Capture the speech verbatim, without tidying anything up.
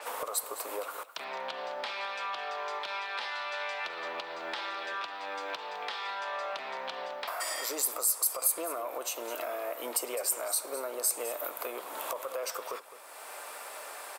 растут вверх. Жизнь спортсмена очень э, интересная, особенно если ты попадаешь в какой-то